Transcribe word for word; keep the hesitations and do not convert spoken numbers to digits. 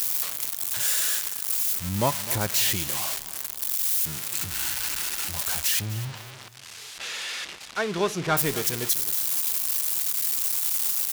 Mochaccino. Mochaccino? Einen großen Kaffee bitte mit...